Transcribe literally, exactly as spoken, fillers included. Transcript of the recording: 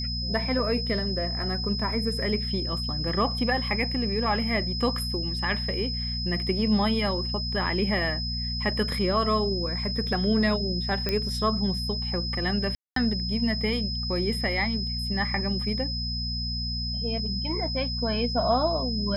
ده حلو قوي الكلام ده، انا كنت عايزه اسالك فيه اصلا. جربتي بقى الحاجات اللي بيقولوا عليها ديتوكس ومش عارفه ايه، انك تجيب ميه وتحط عليها حته خياره وحته ليمونه ومش عارفه ايه تشربهم الصبح والكلام ده؟ فعلا بتجيب نتائج كويسه؟ يعني بتحسي انها حاجه مفيده؟ هي بتجيب نتائج كويسة اه.